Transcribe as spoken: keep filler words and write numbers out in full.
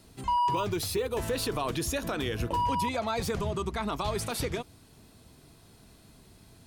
Quando chega o Festival de Sertanejo, o dia mais redondo do Carnaval está chegando.